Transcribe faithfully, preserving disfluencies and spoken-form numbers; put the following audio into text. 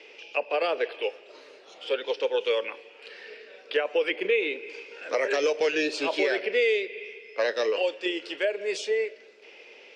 Απαράδεκτο στον εικοστό πρώτο αιώνα. Και αποδεικνύει, Παρακαλώ πολύ, ησυχία. αποδεικνύει Παρακαλώ. ότι η κυβέρνηση